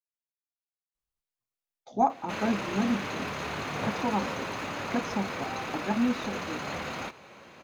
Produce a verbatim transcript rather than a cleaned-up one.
trois impasse du Malécon, quatre-vingt-sept, quatre cent trois à Vergniaud-sur-Vienne